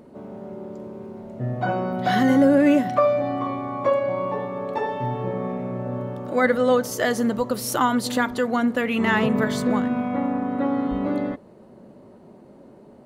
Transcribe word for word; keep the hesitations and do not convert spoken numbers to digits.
Hallelujah. The word of the Lord says in the book of Psalms, chapter one thirty-nine, verse one.